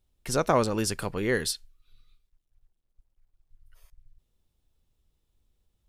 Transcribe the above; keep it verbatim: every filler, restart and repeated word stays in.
Because I thought it was at least a couple years.